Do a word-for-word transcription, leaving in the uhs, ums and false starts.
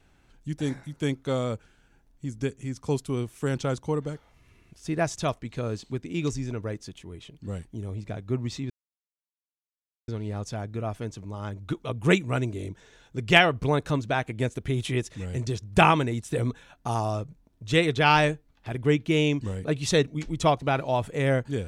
You think you think uh, he's de- he's close to a franchise quarterback? See, that's tough because with the Eagles, he's in a right situation. Right. You know, he's got good receivers on the outside, good offensive line, good, a great running game. The Garrett Blount comes back against the Patriots right. and just dominates them. Uh, Jay Ajayi had a great game. Right. Like you said, we, we talked about it off air. Yeah.